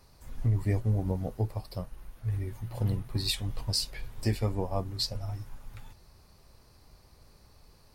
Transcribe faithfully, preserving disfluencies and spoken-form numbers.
Nous verrons au moment opportun, mais vous prenez une position de principe défavorable aux salariés.